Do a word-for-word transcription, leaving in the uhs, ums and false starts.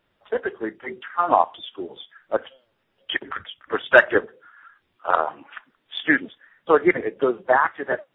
typically big turnoff to schools, uh, to prospective um, students. So again, it goes back to that